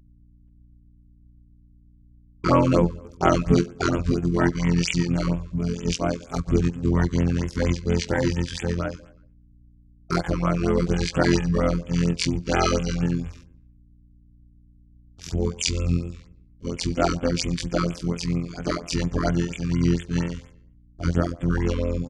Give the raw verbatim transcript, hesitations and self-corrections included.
I don't know. I don't put I don't put the work in and shit no, but it's like I put it, the work in in their face, but it's crazy that you say like I come out of nowhere because it's crazy, bro. And then two thousand fourteen or two thousand thirteen, two thousand fourteen, I dropped ten projects in a year span. I dropped three um